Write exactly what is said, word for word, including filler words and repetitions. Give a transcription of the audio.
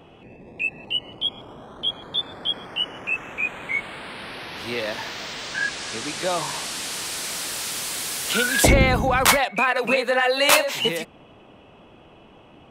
Yeah, here we go. Can you tell who I rap by the way that I live? If you